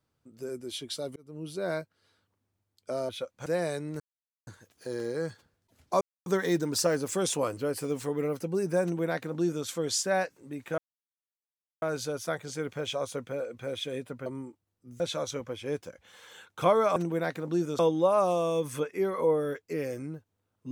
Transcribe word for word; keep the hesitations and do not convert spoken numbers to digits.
the the Shiksav Yodam Huzeh, then uh, other Eidim besides the first ones, right? So therefore we don't have to believe. Then we're not going to believe those first set because uh, it's not considered Pesha Asar Pesha Heter. Pesha Asar Pesha Heter. Kara, we're not going to believe those love ir or in.